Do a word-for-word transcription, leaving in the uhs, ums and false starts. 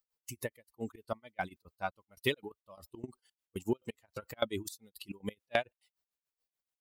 titeket konkrétan megállítottátok, mert tényleg ott tartunk, hogy volt még hátra kb. huszonöt kilométer,